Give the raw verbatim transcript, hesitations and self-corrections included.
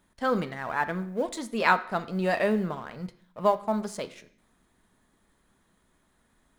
Tell me now, Adam, what is the outcome in your own mind of our conversation?